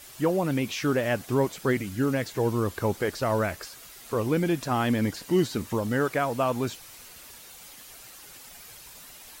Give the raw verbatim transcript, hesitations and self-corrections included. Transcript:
you'll want to make sure to add throat spray to your next order of Cofix R X. For a limited time and exclusive for America Out Loud listeners,